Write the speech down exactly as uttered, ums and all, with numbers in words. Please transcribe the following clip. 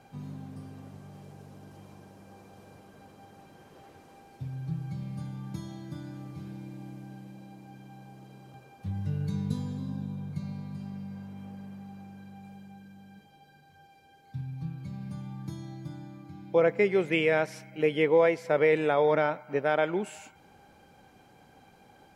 Por aquellos días le llegó a Isabel la hora de dar a luz.